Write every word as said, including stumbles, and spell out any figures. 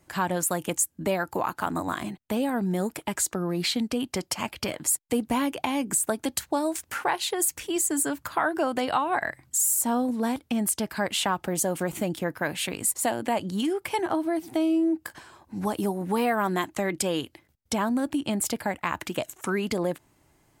like it's their guac on the line. They are milk expiration date detectives. They bag eggs like the twelve precious pieces of cargo they are. So let Instacart shoppers overthink your groceries so that you can overthink what you'll wear on that third date. Download the Instacart app to get free delivery.